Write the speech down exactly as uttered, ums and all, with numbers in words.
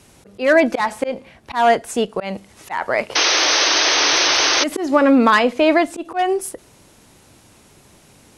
Iridescent palette sequin fabric. This is one of my favorite sequins.